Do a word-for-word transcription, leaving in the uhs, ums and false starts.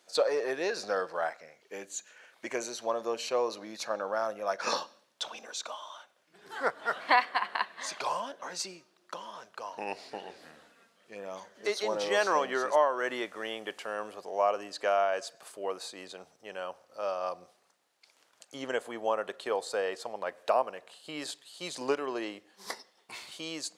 So it, it is nerve-wracking. It's because it's one of those shows where you turn around and you're like, oh, Tweener's gone. Is he gone or is he gone, gone? You know, it's in general, you're it's, already agreeing to terms with a lot of these guys before the season. You know, um, even if we wanted to kill, say, someone like Dominic, he's he's literally he's